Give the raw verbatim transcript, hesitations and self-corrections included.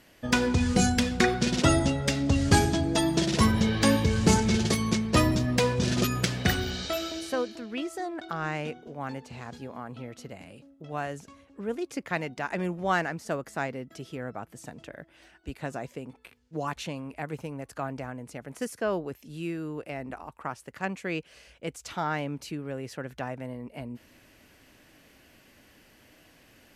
So the reason I wanted to have you on here today was really to kind of, di- I mean, one, I'm so excited to hear about the center because I think watching everything that's gone down in San Francisco with you and across the country, it's time to really sort of dive in and, and